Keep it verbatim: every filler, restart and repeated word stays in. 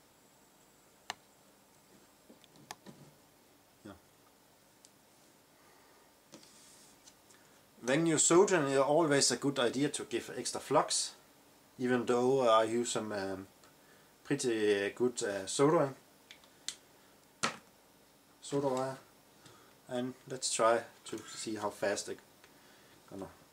Yeah. When you're soldering, it's always a good idea to give extra flux, even though I use some um, pretty good uh, soldering. Solder wire. And let's try to see how fast it's gonna